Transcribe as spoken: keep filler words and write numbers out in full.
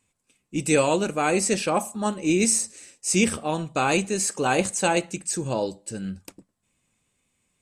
Idealerweise schafft man es, sich an beides gleichzeitig zu halten.